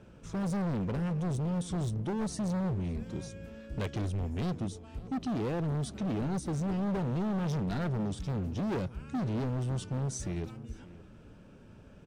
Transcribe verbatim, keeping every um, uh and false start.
fazem lembrar dos nossos doces momentos, daqueles momentos em que éramos crianças e ainda nem imaginávamos que um dia iríamos nos conhecer.